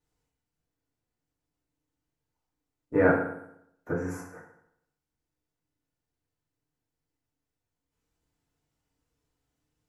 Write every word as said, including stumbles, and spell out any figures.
Ja, das ist,